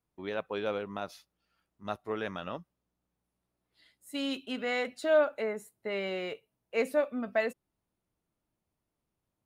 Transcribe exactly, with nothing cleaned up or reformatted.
hubiera podido haber más, más problema, ¿no? Sí, y de hecho, este, eso me parece